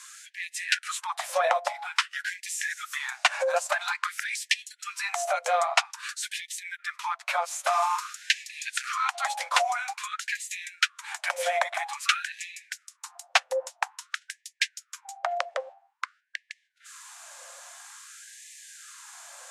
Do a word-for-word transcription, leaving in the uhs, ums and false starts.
B T App plus Spotify audible. Ihr könnt es selber wählen. Lasst ein Like bei Facebook und Insta da. So blieb's mit dem Podcast da. Jetzt hört euch den coolen Podcast hin. Der Pflege geht uns alle hin.